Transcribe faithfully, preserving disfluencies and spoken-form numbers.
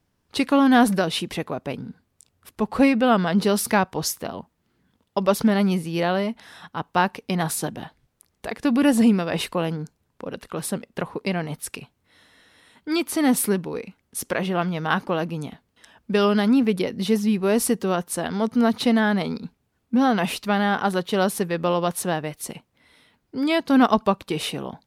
Čekalo nás další překvapení. V pokoji byla manželská postel. Oba jsme na ní zírali a pak i na sebe. Tak to bude zajímavé školení, podotkl jsem trochu ironicky. Nic si neslibuj, zpražila mě má kolegyně. Bylo na ní vidět, že z vývoje situace moc nadšená není. Byla naštvaná a začala si vybalovat své věci. Mě to naopak těšilo.